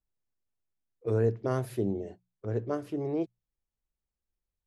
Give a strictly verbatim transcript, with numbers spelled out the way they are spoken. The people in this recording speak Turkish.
Öğretmen filmi. Öğretmen filmi ne?